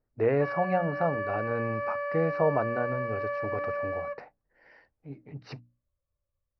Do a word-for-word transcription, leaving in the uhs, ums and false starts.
내 성향상 나는 밖에서 만나는 여자친구가 더 좋은 것 같아. 이- 집